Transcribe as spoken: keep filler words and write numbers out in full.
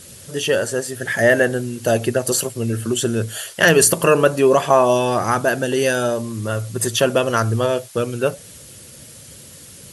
ده شيء اساسي في الحياه، لان انت اكيد هتصرف من الفلوس اللي يعني باستقرار مادي وراحه. اعباء ماليه ما بتتشال بقى من عند دماغك، فاهم من ده.